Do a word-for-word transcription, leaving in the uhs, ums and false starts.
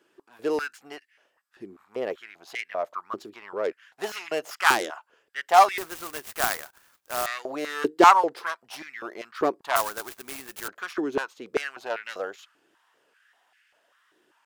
Vilnitskaya. Man, I can't even say it now after months of getting it right. Vilnitskaya. Natalia Vilnitskaya. Uh, with Donald Trump Junior in Trump Tower. That was the meeting that Jared Kushner was at, Steve Bannon was at, and others.